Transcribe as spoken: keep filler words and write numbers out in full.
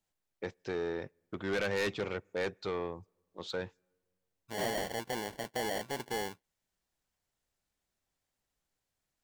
Este, ¿tú qué hubieras hecho al respecto? No sé. No, la verdad que no está pelada porque